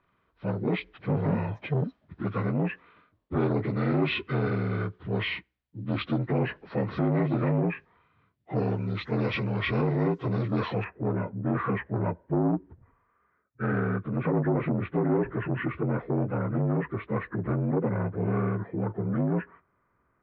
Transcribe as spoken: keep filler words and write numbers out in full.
Far West, que ahora sí. explicaremos, pero tenéis eh, pues distintos fanzines, digamos, con historias en O S R, tenéis vieja escuela, vieja escuela pulp, eh, tenéis aventuras y misterios, que es un sistema de juego para niños que está estupendo para poder jugar con niños.